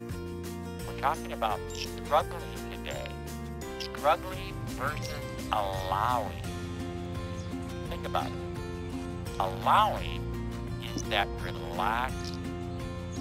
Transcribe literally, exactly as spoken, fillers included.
We're talking about struggling today. Struggling versus allowing. Think about it. Allowing is that relaxed